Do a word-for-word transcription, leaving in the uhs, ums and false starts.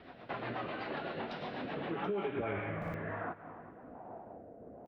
Recorded by